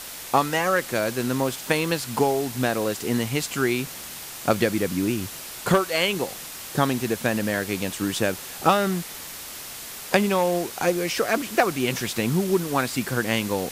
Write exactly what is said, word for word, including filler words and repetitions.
America than the most famous gold medalist in the history of W W E, Kurt Angle, coming to defend America against Rusev. Um, and, you know, I, sure, I mean, that would be interesting. Who wouldn't want to see Kurt Angle